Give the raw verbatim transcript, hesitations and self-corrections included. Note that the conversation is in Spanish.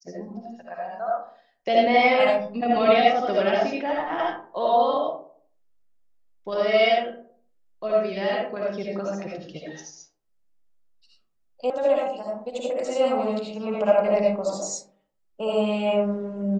segundo, está cargando. Tener memoria fotográfica o poder olvidar cualquier cosa que tú quieras. Fotográfica, de hecho creo que sería muy útil para aprender cosas. Eh,